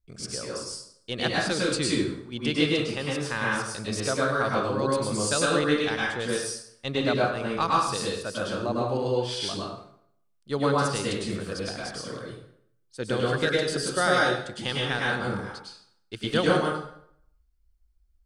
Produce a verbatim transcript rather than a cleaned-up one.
skills. In episode two, we dig into Ken's past and discover how the world's most celebrated actress ended up playing opposite such a lovable schlub. You'll want to stay tuned for this backstory. So don't forget to subscribe to Camcat Unwrapped. If you don't want